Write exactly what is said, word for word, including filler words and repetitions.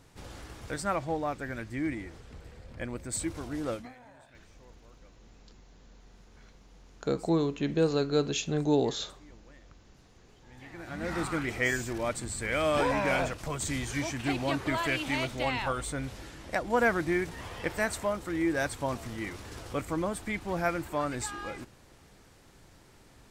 there's not a whole lot they're going to do to you. And with the super reload... Какой у тебя загадочный голос. I know there's going to be haters who watch this say, oh, you guys are pussies, you should do one through fifty with one person. Yeah, whatever, dude. If that's fun for you, that's fun for you. But for most people, having fun is...